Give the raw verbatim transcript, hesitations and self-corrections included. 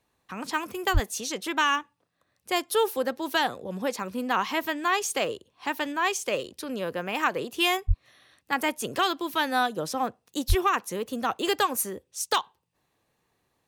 常常听到的祈使句吧。在祝福的部分，我们会常听到 Have a nice day, Have a nice day， 祝你有个美好的一天。那在警告的部分呢，有时候一句话只会听到一个动词 Stop。